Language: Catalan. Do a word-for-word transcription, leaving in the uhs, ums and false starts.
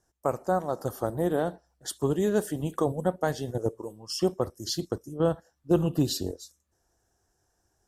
Per tant, la tafanera es podria definir com una pàgina de promoció participativa de notícies.